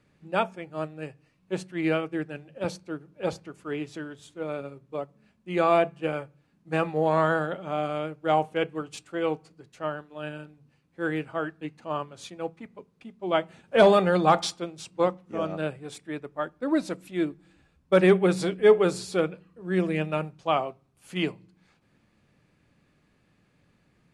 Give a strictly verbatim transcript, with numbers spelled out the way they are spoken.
nothing on the history other than Esther, Esther Fraser's uh, book, the odd uh, memoir, uh, Ralph Edwards' Trail to the Charmed Land, Harriet Hartley Thomas, you know, people people like Eleanor Luxton's book yeah. on the history of the park. There was a few, but it was it was uh, really an unplowed field.